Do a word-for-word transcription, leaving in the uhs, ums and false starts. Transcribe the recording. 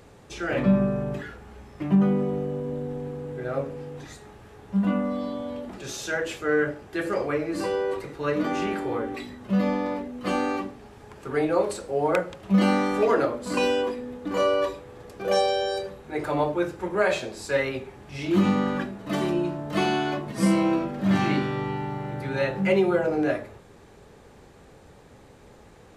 string. You know, just, just search for different ways to play your G chord. Three notes or four notes. And then come up with progressions. Say G, D, C, G. You do that anywhere on the neck.